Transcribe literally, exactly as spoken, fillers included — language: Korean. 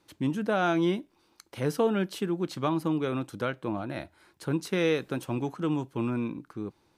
민주당이 대선을 치르고 지방선거에 오는 두 달 동안에 전체 어떤 전국 흐름을 보는 그